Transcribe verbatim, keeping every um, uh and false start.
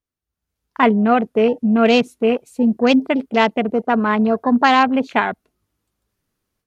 Al norte-noreste se encuentra el cráter de tamaño comparable Sharp.